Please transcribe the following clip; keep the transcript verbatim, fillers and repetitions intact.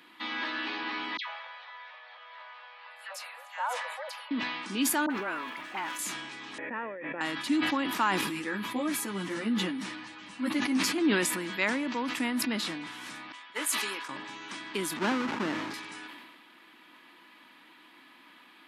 Nissan Rogue S, powered by a two point five liter four-cylinder engine with a continuously variable transmission. This vehicle is well equipped.